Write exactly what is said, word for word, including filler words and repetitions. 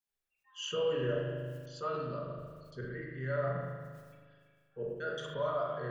Soia, salda, zerrikia, oilaskoa